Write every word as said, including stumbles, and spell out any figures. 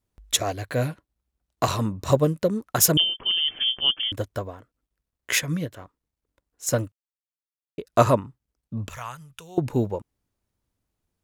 चालक! अहं भवन्तम् असमये दत्तवान्, क्षम्यताम्। सङ्केतस्थले अहं भ्रान्तोऽभूवम्।